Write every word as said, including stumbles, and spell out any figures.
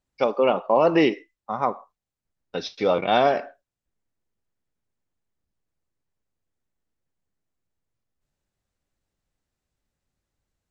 Cho câu nào khó hơn đi. Hóa học ở trường đấy.